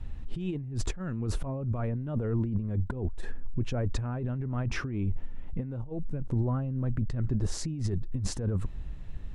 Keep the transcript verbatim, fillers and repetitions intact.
He in his turn was followed by another leading a goat, which I tied under my tree, in the hope that the lion might be tempted to seize it instead of